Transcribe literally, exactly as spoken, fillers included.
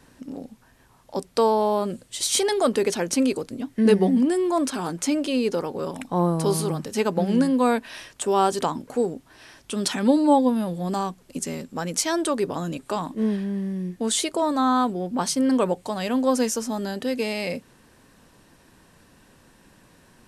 뭐 어떤 쉬는 건 되게 잘 챙기거든요. 근데 음. 먹는 건 잘 안 챙기더라고요. 어. 저 스스로한테. 제가 먹는 음. 걸 좋아하지도 않고 좀 잘못 먹으면 워낙 이제 많이 체한 적이 많으니까 음. 뭐 쉬거나 뭐 맛있는 걸 먹거나 이런 것에 있어서는 되게